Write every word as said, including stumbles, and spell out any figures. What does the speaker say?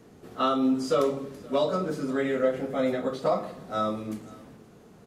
Um, so, welcome. This is the Radio Direction Finding Networks talk. Um,